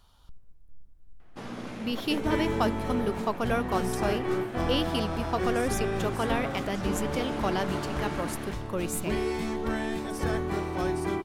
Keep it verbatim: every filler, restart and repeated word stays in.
বিশেষভাৱে সক্ষম লোকসকলৰ কণ্ঠই এই শিল্পীসকলৰ চিত্ৰকলাৰ এটা ডিজিটেল কলা বিথীকা প্ৰস্তুত কৰিছে।